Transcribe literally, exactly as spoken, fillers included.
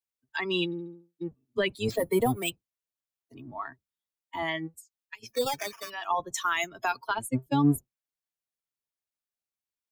I mean, like you said, they don't make anymore. And I feel like I say that all the time about classic films.